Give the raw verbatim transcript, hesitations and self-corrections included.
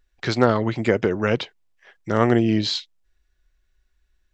because now we can get a bit of red. Now I'm going to use